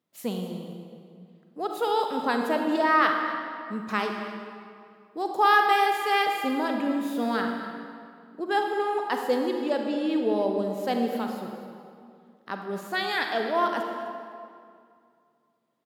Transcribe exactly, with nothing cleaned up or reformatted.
Ting. Woto nkwanta bia mpai. Wokɔ bɛsɛ simadu nso a. Wobɛhunu asɛnnibea bi wɔ wo nsa nifa so. Abrosan a ɛwɔ